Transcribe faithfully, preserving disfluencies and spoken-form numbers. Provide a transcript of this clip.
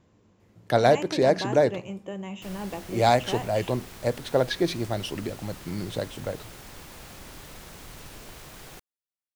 Καλά έπαιξε η Άγιαξ στην Brighton. Η Άγιαξ στο Brighton έπαιξε καλά τη σχέση, είχε φάνει στο Ολυμπιακό με την Άγιαξ στο Brighton.